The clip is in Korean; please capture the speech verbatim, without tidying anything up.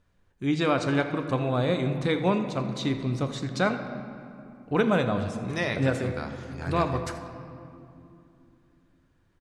의제와 전략그룹 더모아의 윤태곤 정치분석실장 오랜만에 나오셨습니다. 네, 안녕하세요. 그동안 뭐 특